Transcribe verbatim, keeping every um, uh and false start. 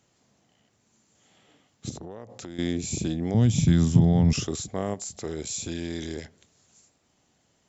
сваты седьмой сезон шестнадцатая серия